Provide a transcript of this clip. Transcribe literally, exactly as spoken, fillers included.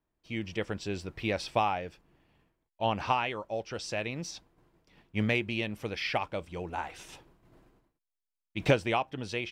huge difference is the P S five on high or ultra settings, you may be in for the shock of your life. Because the optimization